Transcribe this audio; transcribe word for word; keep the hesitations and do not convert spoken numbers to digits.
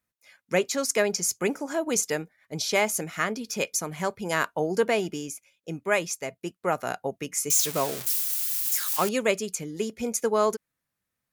Rachel's going to sprinkle her wisdom and share some handy tips on helping our older babies embrace their big brother or big sister role. Are you ready to leap into the world